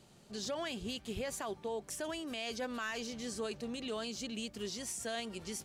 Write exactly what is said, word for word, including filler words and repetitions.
João Henrique ressaltou que são em média mais de dezoito milhões de litros de sangue